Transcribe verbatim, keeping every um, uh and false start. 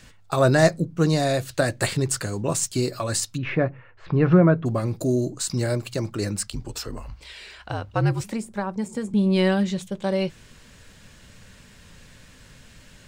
ale ne úplně v té technické oblasti, ale spíše směřujeme tu banku směrem k těm klientským potřebám. Pane Vostrý, správně jste zmínil, že jste tady